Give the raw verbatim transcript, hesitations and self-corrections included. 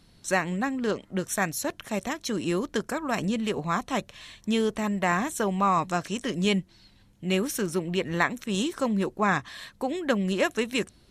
Dạng năng lượng được sản xuất khai thác chủ yếu từ các loại nhiên liệu hóa thạch như than đá, dầu mỏ và khí tự nhiên. Nếu sử dụng điện lãng phí không hiệu quả, cũng đồng nghĩa với việc